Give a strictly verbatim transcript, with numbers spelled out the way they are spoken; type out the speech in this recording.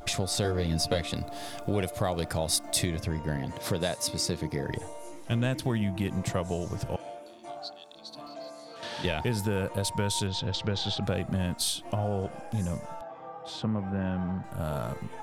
actual survey inspection would have probably cost two to three grand for that specific area. And that's where you get in trouble with all yeah is the asbestos asbestos abatements, all, you know, some of them uh